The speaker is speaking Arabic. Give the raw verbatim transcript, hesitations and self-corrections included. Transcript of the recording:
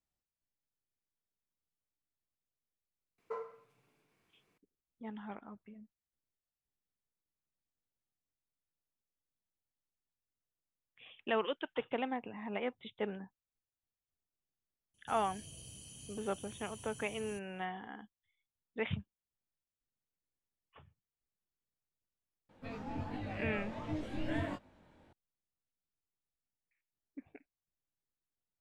يا نهار ابيض. لو القطة بتتكلم هتلا- هلاقيها بتشتمنا. اه، بالظبط، عشان القطة كائن آه، رخم. امم.